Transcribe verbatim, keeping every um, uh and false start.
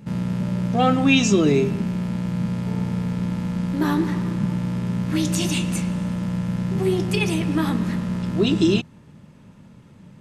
Ron Weasley. Mom, we did it. We did it, Mom. We?